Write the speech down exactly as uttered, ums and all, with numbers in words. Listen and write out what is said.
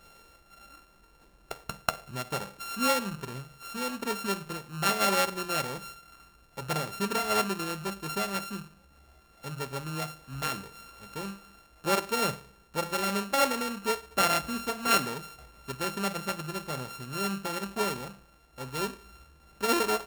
No, pero siempre, siempre, siempre van a haber mineros, o perdón, siempre van a haber movimientos que sean así, entre comillas, malos, ¿ok? ¿Por qué? Porque lamentablemente para ti son malos, que tú eres una persona que tiene conocimiento del juego, ¿ok? Pero